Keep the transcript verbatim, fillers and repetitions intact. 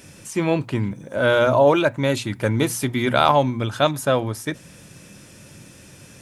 ميسي ممكن آه، اقول لك ماشي، كان ميسي بيرقعهم بالخمسة والست